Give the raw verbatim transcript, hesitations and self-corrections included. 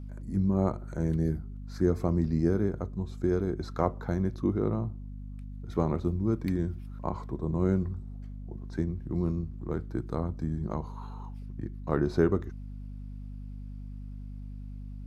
immer eine sehr familiäre Atmosphäre. Es gab keine Zuhörer. Es waren also nur die acht oder neun oder zehn jungen Leute da, die auch alle selber gespielt haben.